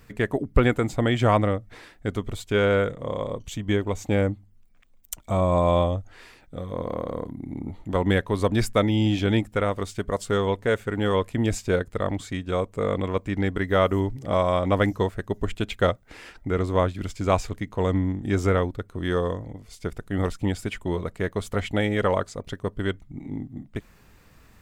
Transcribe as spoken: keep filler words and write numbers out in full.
jako úplně ten samý žánr. Je to prostě uh, příběh vlastně uh, Uh, velmi jako zaměstnaný ženy, která prostě pracuje ve velké firmě, ve velkém městě, která musí dělat uh, na dva týdny brigádu uh, na venkov jako poštěčka, kde rozváží prostě zásilky kolem jezera u takového, vlastně v takovém horském městečku. Taky jako strašný relax a překvapivě pěkný.